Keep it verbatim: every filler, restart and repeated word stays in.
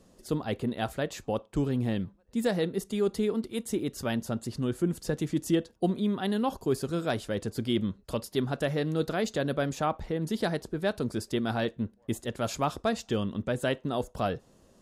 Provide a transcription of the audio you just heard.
zum Icon Airflight Sport Touring Helm. Dieser Helm ist D O T und E C E zweiundzwanzig null fünf zertifiziert, um ihm eine noch größere Reichweite zu geben. Trotzdem hat der Helm nur drei Sterne beim Sharp Helm Sicherheitsbewertungssystem erhalten, ist etwas schwach bei Stirn- und bei Seitenaufprall.